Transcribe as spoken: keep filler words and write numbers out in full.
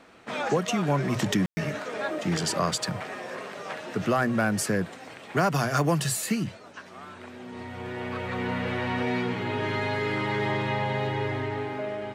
"What do you want me to do for you?" Jesus asked him. The blind man said, "Rabbi, I want to see."